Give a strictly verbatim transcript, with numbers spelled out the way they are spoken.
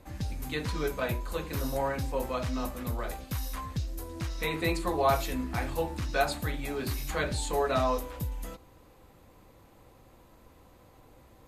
You can get to it by clicking the More Info button up on the right. Hey, thanks for watching. I hope the best for you is you try to sort out